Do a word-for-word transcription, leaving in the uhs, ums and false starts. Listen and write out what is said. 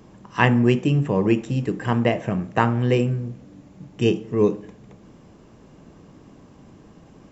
I'm waiting for Ricky to come back from Tanglin Gate Road